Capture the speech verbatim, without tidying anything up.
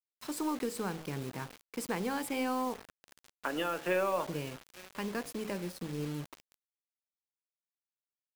서승호 교수와 함께합니다. 교수님 안녕하세요. 안녕하세요. 네, 반갑습니다, 교수님.